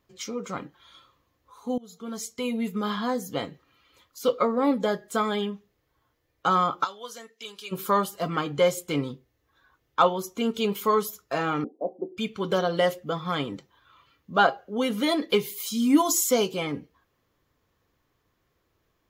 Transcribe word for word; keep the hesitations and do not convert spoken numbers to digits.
children? Who's gonna stay with my husband? So around that time, uh, I wasn't thinking first of my destiny. I was thinking first um, of the people that are left behind. But within a few seconds,